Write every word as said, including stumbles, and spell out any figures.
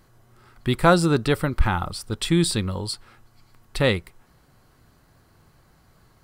Because of the different paths the two signals take